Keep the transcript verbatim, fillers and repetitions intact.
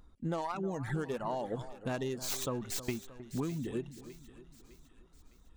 No, I weren't hurt at all. That is, so to speak, wounded.